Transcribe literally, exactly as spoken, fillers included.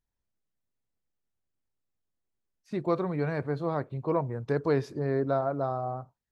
Sí, cuatro millones de pesos aquí en Colombia. Entonces, pues, eh, la, la,